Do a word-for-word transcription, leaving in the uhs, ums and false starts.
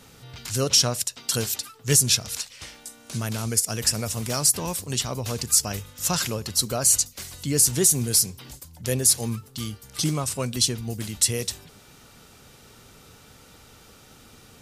Wirtschaft trifft Wissenschaft. Mein Name ist Alexander von Gersdorf und ich habe heute zwei Fachleute zu Gast, die es wissen müssen, wenn es um die klimafreundliche Mobilität